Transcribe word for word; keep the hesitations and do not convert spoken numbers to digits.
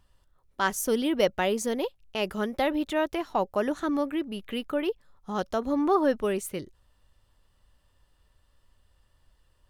পাচলিৰ বেপাৰীজনে এঘণ্টাৰ ভিতৰতে সকলো সামগ্ৰী বিক্ৰী কৰি হতভম্ব হৈ পৰিছিল।